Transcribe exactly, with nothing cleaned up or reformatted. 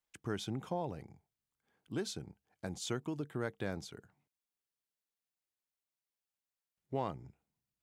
person calling. Listen and circle the correct answer. one.